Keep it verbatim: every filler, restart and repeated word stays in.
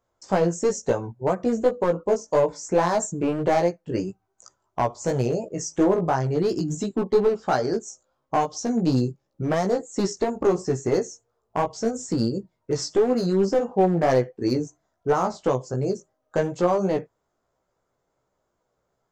File system. What is the purpose of slash bin directory? Option A. Store binary executable files. Option B. Manage system processes. Option C. Store user home directories. Last option is control net.